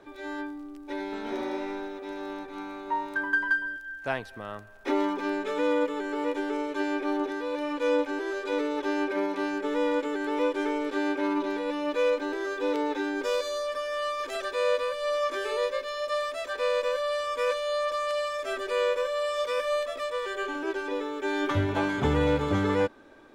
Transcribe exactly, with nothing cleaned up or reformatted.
Thanks, Mom.